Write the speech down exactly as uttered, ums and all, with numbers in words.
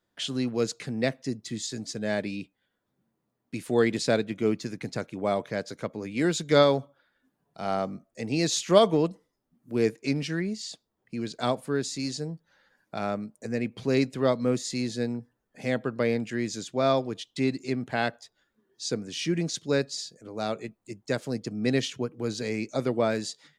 actually was connected to Cincinnati before he decided to go to the Kentucky Wildcats a couple of years ago. Um, and he has struggled with injuries. He was out for a season. Um, and then he played throughout most season, hampered by injuries as well, which did impact some of the shooting splits. It allowed it, it definitely diminished what was a otherwise